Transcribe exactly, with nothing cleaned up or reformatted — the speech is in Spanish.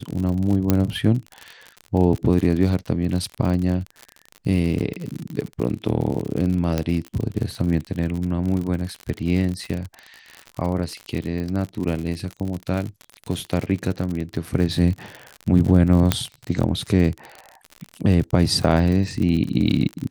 una muy buena opción. O podrías viajar también a España, eh, de pronto en Madrid podrías también tener una muy buena experiencia. Ahora, si quieres naturaleza como tal, Costa Rica también te ofrece muy buenos, digamos que, eh, paisajes y, y